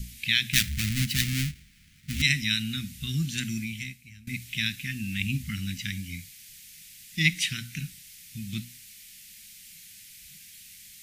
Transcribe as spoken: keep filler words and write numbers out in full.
क्या क्या पढ़ना चाहिए, यह जानना बहुत ज़रूरी है कि हमें क्या क्या नहीं पढ़ना चाहिए। एक छात्र बुद्ध